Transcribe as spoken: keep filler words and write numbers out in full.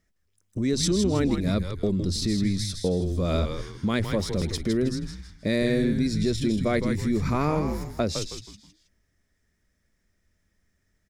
We are soon winding up on the series of uh, My First Love Experience, and this is just to invite you, if you have a